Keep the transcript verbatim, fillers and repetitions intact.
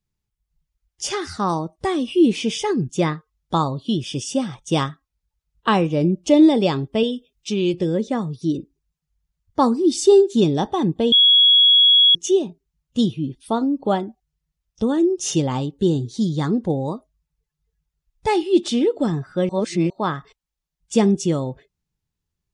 恰好黛玉是上家，宝玉是下家，二人斟了两杯，只得要饮。宝玉先饮了半杯，见地狱方关，端起来便一扬脖。黛玉只管和实话，将酒